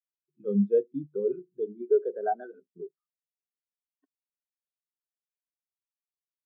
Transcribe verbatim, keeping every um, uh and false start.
l'onzè títol de Lliga Catalana del club.